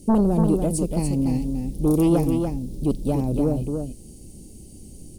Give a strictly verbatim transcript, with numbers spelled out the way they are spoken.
มันวันหยุดราชการนะรู้หรือยังหยุดยาวด้วย